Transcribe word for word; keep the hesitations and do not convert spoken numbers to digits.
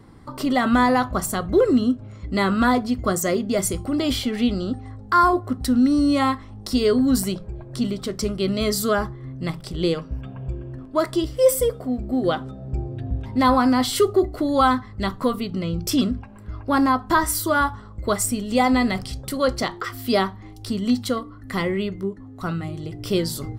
kila mara kwa sabuni na maji kwa zaidi ya sekunde ishirini au kutumia kieuzi kilichotengenezwa na kileo. Wakihisi kuugua na wanashuku kuwa na COVID nineteen, wanapaswa kuwasiliana na kituo cha afya kilicho karibu kwa maelekezo.